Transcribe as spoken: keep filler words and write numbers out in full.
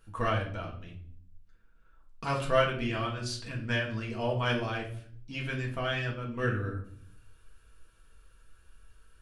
cry about me. I'll try to be honest and manly all my life, even if I am a murderer.